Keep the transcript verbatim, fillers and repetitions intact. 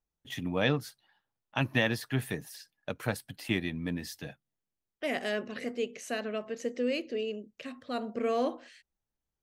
in Wales, and Nerys Griffiths, a Presbyterian minister. Ie, yeah, um, parchedig Sarah Roberts ydw i, dwi'n caplan bro.